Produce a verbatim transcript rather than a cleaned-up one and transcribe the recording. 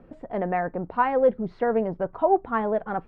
an American pilot who's serving as the co-pilot on a